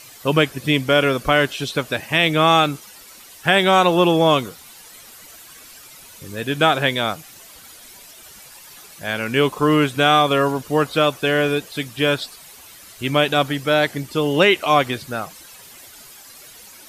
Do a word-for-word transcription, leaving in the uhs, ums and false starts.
He'll make the team better. The Pirates just have to hang on, hang on a little longer. And they did not hang on. And O'Neal Cruz now, there are reports out there that suggest he might not be back until late August now.